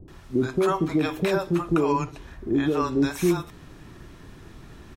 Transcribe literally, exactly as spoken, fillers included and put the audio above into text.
The Tropic of Capricorn is on the south